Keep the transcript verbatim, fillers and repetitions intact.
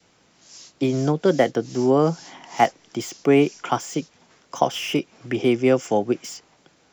It noted that the duo had displayed classic courtship behaviour for weeks